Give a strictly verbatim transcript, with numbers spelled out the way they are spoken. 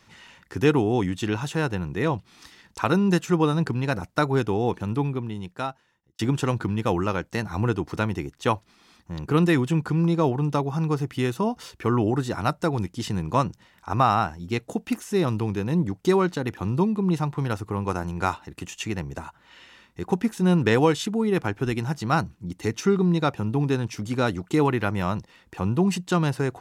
그대로 유지를 하셔야 되는데요. 다른 대출보다는 금리가 낮다고 해도 변동금리니까 지금처럼 금리가 올라갈 땐 아무래도 부담이 되겠죠. 그런데 요즘 금리가 오른다고 한 것에 비해서 별로 오르지 않았다고 느끼시는 건 아마 이게 코픽스에 연동되는 육 개월짜리 변동금리 상품이라서 그런 것 아닌가 이렇게 추측이 됩니다. 코픽스는 매월 십오일에 발표되긴 하지만 이 대출금리가 변동되는 주기가 육 개월이라면 변동 시점에서의